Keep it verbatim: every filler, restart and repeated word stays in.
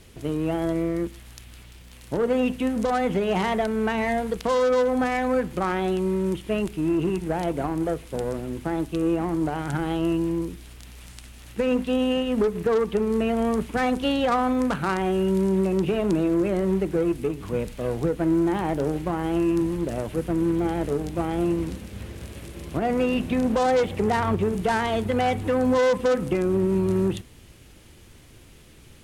The, uh, oh, these two boys, they had a mare. The poor old mare was blind. Spinky, he'd ride on before and Frankie on behind. Spinky would go to mill, Frankie on behind, and Jimmy with the great big whip, a whipping that old blind, a whipping that old blind. When these two boys come down to die, they met no more for dooms.